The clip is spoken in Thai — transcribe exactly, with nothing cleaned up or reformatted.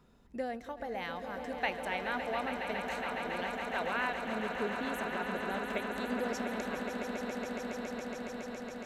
เดินเข้าไปแล้วค่ะคือแปลกใจมากเพราะว่ามันเป็นเขาแต่ว่ามันมีพื้นที่สำหรับเหมือนเราเทรคกิ้งด้วยใช่ไหมคะ